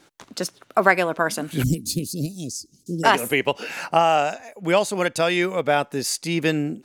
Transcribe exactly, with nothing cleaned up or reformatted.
just a regular person. Just us. Regular us. people. Uh, we also want to tell you about the Stephen